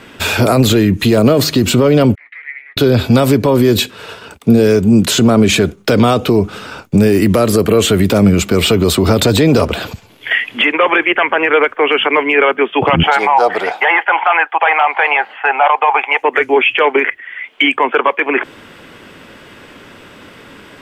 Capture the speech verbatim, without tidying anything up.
Andrzej Pijanowski. Przypominam, na wypowiedź trzymamy się tematu i bardzo proszę, witamy już pierwszego słuchacza. Dzień dobry. Dzień dobry, witam panie redaktorze, szanowni radiosłuchacze. Dzień dobry. No, ja jestem znany tutaj na antenie z narodowych, niepodległościowych i konserwatywnych